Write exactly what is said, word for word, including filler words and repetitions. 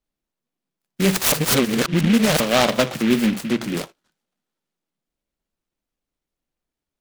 Yak taqbaylit melmi ara teɣɣareḍ akked wid n tdukli?